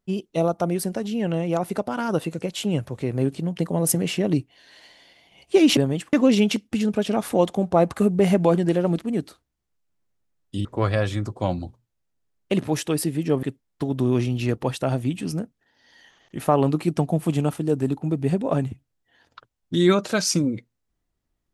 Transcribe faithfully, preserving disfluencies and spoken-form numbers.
e ela tá meio sentadinha, né? E ela fica parada, fica quietinha, porque meio que não tem como ela se mexer ali. E aí, obviamente, chegou gente pedindo pra tirar foto com o pai, porque o reborn dele era muito bonito. E ficou reagindo como? Ele postou esse vídeo, óbvio que tudo hoje em dia é postar vídeos, né? E falando que estão confundindo a filha dele com o bebê reborn. E outra assim,